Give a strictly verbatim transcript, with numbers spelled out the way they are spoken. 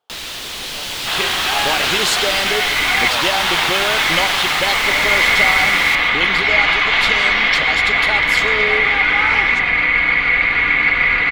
By his standard, it's down to Burt, knocks it back the first time, brings it out to the ten, tries to cut through.